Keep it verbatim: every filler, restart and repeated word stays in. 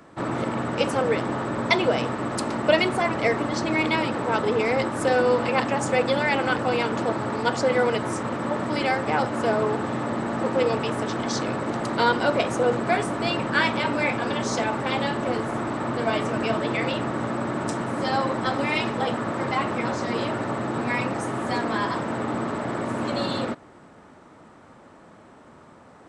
It's unreal. Anyway, but I'm inside with air conditioning right now, you can probably hear it, so I got dressed regular, and I'm not going out until much later when it's hopefully dark out, so hopefully it won't be such an issue. Um, okay, so the first thing I am wearing, I'm going to shout kind of, because otherwise you won't be able to hear me. So, I'm wearing, like, from back here, I'll show you, I'm wearing some, uh, skinny